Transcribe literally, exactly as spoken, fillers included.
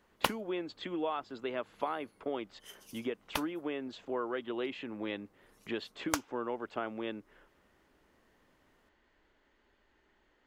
Two wins, two losses. They have five points. You get three wins for a regulation win, just two for an overtime win.